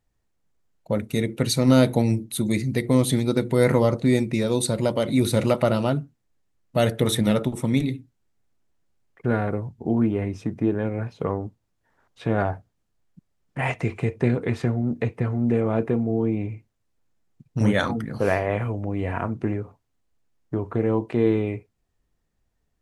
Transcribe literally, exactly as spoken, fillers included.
Cualquier persona con suficiente conocimiento te puede robar tu identidad o usarla para, y usarla para mal, para extorsionar a tu familia. Claro, uy, ahí sí tienes razón. O sea, este, es que este, ese es un, este es un debate muy, muy Muy amplio. complejo, muy amplio. Yo creo que,